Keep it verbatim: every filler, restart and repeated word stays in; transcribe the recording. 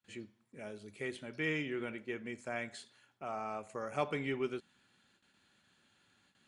As, you, as the case may be, you're going to give me thanks uh, for helping you with this.